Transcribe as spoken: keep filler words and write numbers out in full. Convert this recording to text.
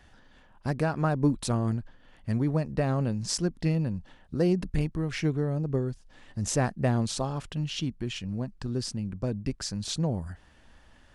I got my boots on, and we went down and slipped in and laid the paper of sugar on the berth and sat down soft and sheepish and went to listening to Bud Dixon snore.